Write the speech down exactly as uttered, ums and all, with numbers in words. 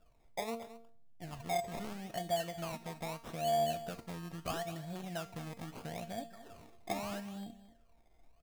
En nog laten zien en duidelijk maken dat, uh, dat we jullie daarin helemaal kunnen ontvolgen. En